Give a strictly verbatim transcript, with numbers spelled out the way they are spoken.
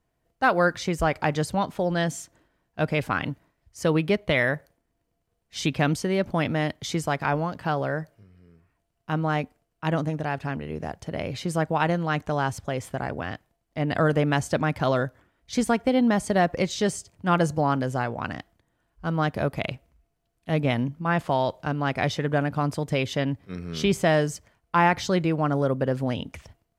that works. She's like, I just want fullness. Okay, fine. So we get there. She comes to the appointment. She's like, I want color. Mm-hmm. I'm like, I don't think that I have time to do that today. She's like, well, I didn't like the last place that I went and, or they messed up my color. She's like, they didn't mess it up. It's just not as blonde as I want it. I'm like, okay. Again, my fault. I'm like, I should have done a consultation. Mm-hmm. She says, I actually do want a little bit of length.